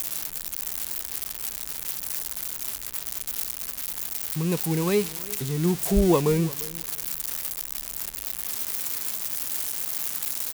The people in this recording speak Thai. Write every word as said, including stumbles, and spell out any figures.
มึงกับกูนะเว้ยไอ้ลูกคู่อ่ะมึง